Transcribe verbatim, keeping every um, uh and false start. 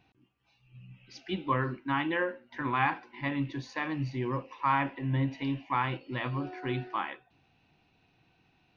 Speedbird Niner, turn left heading to seven zero, climb and maintain flight level three five.